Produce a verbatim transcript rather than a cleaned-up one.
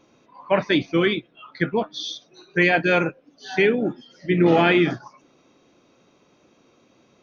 Porthaethwy, Cibots Rhaeadr Lliw Minoaidd.